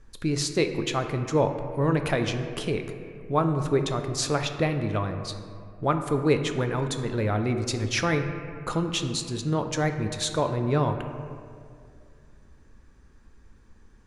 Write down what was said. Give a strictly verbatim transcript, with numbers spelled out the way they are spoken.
to be a stick which I can drop, or on occasion kick, one with which I can slash dandelions, one for which, when ultimately I leave it in a train, conscience does not drag me to Scotland Yard.